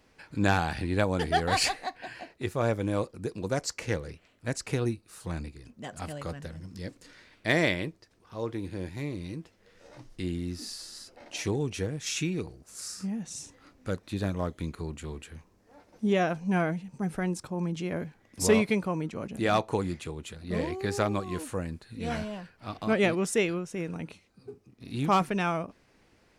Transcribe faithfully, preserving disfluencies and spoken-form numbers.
Nah, you don't want to hear it. If I have an L, well, that's Kelly. That's Kelly Flanagan. That's I've Kelly got Flanagan. That. Yep. And holding her hand is Georgia Shields. Yes. But you don't like being called Georgia. Yeah, no. My friends call me Gio. Well, so you can call me Georgia. Yeah, I'll call you Georgia. Yeah, because I'm not your friend. You yeah, know. yeah. Uh, not yet. We'll see. We'll see in like you, half an hour.